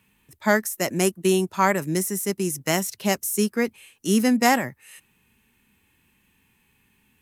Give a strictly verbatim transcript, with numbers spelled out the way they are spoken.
with perks that make being part of Mississippi's best-kept secret even better.